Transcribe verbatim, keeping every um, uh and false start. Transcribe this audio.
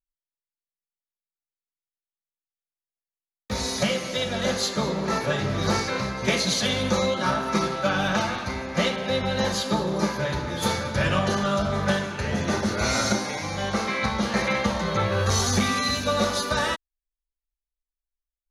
Hey baby, let's go, baby. It's a single night goodbye. Hey baby, let's go, baby. Been on a midnight ride. People's fine.